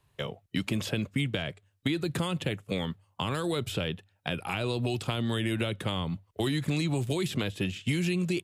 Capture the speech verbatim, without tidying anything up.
You can send feedback via the contact form on our website at i love old time radio dot com, or you can leave a voice message using the